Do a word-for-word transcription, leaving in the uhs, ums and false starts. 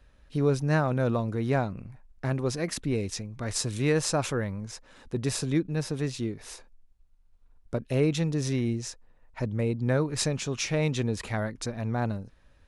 He was now no longer young, and was expiating by severe sufferings the dissoluteness of his youth. But age and disease had made no essential change in his character and manners.